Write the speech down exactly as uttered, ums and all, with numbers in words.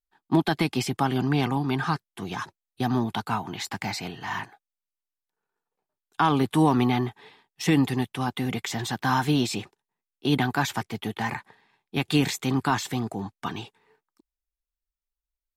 mutta tekisi paljon mieluummin hattuja ja muuta kaunista käsillään. Alli Tuominen, syntynyt tuhatyhdeksänsataaviisi, Iidan kasvattitytär ja Kirstin kasvinkumppani,